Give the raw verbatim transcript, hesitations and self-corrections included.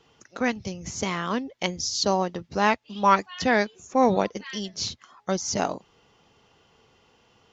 Grunting sound, and saw the black-marked Turk forward an inch or so.